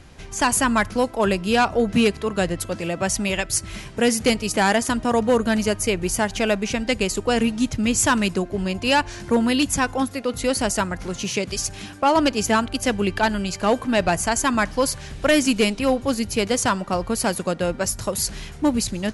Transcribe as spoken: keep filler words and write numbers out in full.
სასამართლო კოლეგია ობიექტურ გადაწყვეტილებას მიიღებს. პრეზიდენტის და არასამთავრობო ორგანიზაციების სარჩელების შემდეგ ეს უკვე რიგით მესამე დოკუმენტია, რომელიც საკონსტიტუციო სასამართლოში შედის. პარლამენტის დამტკიცებული კანონის გაუქმება სასამართლოს პრეზიდენტი, ოპოზიცია და სამოქალაქო საზოგადოებას თხოვს. მოვისმინოთ